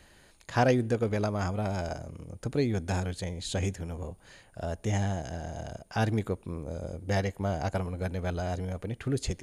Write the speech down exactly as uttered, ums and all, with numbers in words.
खारा युद्धको बेलामा हाम्रा थुप्रै योद्धाहरू चाहिँ शहीद हुनुभयो। त्यहाँ आर्मीको ब्यारेकमा आक्रमण गर्ने बेला आर्मीमा पनि ठुलो क्षति